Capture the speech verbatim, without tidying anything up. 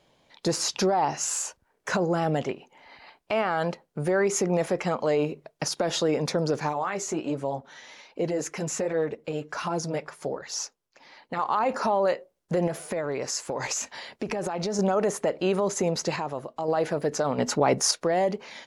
distress, calamity. And very significantly, especially in terms of how I see evil, it is considered a cosmic force. Now, I call it the nefarious force because I just noticed that evil seems to have a, a life of its own. It's widespread.